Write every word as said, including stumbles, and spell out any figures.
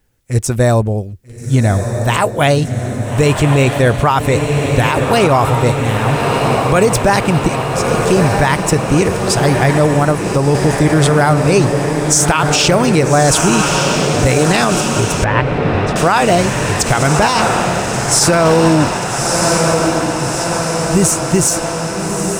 it's available, you know, that way. They can make their profit that way off of it now. But it's back in theaters. It came back to theaters. I, I know one of the local theaters around me stopped showing it last week. They announced it's back. It's Friday. It's coming back. So this this